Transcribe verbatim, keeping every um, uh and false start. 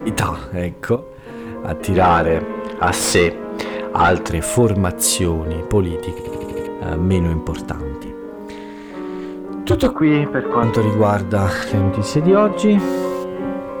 ecco, attirare a sé altre formazioni politiche eh, meno importanti. Tutto qui per quanto riguarda le notizie di oggi.